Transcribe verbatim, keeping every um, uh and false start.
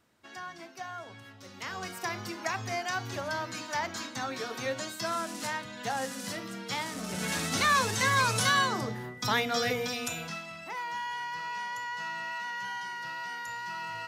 Long ago, but now it's time to wrap it up. You'll all be glad to know you'll hear the song that doesn't end. No, no, no! Finally!